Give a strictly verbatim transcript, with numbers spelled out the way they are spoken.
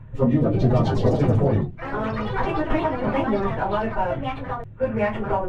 From unit to Johnson, what's different for you? Um, I think with reaction to the thing, there was a lot of uh, good reaction with all the